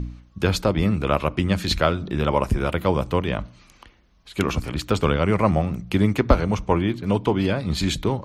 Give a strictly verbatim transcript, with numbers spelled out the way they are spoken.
Ya está bien de la rapiña fiscal y de la voracidad recaudatoria. Es que los socialistas de Olegario Ramón quieren que paguemos por ir en autovía, insisto,